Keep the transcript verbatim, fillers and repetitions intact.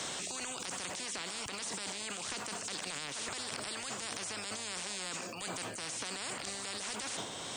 يكونوا التركيز عليه بالنسبة لمخطط الإنعاش. المدة الزمنية هي مدة سنة. الهدف